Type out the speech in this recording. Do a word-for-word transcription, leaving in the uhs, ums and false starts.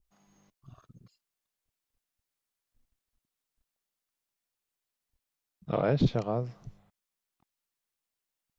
Ouais, Shiraz.